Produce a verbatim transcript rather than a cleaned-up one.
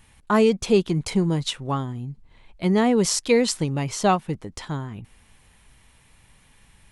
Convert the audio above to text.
I had taken too much wine, and I was scarcely myself at the time.